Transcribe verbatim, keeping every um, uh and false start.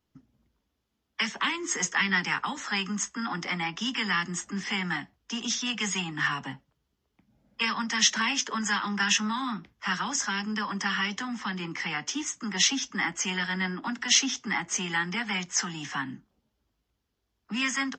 F eins ist einer der aufregendsten und energiegeladensten Filme, die ich je gesehen habe. Er unterstreicht unser Engagement, herausragende Unterhaltung von den kreativsten Geschichtenerzählerinnen und Geschichtenerzählern der Welt zu liefern. Wir sind